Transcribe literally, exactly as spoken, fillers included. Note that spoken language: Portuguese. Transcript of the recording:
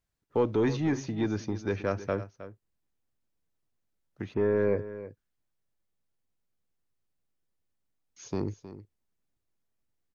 Pô, dois dias seguidos assim, se deixar, sabe? Porque, sim.